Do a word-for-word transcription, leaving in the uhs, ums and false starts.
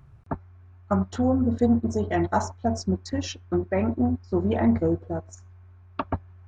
Am Turm befinden sich ein Rastplatz mit Tisch und Bänken sowie ein Grillplatz.